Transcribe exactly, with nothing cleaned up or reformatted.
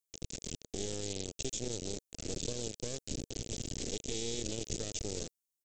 We are in the kitchen at McDonald Park, aka Mount Trashmore.